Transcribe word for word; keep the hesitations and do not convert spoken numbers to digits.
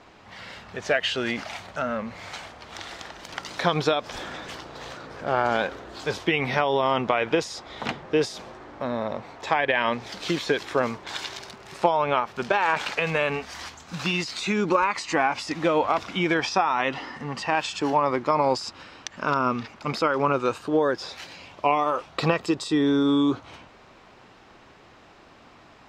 It's actually um, comes up, uh, it's being held on by this, this uh, tie down, keeps it from falling off the back, and then these two black straps that go up either side and attached to one of the gunnels, um, I'm sorry, one of the thwarts, are connected to